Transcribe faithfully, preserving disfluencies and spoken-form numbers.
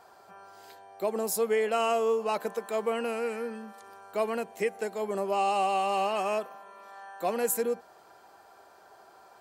कवण सवेला वक्त कवण कवण थित कवण वार कवण सिर